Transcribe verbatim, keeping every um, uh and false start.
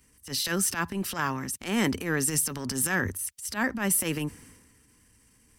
to show-stopping flowers and irresistible desserts, start by saving